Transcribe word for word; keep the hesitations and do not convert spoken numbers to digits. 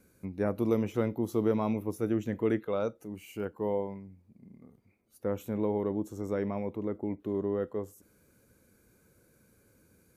Já tuhle myšlenku v sobě mám v podstatě už několik let, už jako strašně dlouhou dobu, co se zajímám o tuhle kulturu, jako